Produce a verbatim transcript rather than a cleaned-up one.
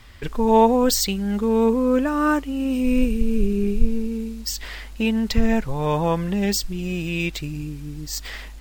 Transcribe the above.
Ergo singularis inter omnes mitis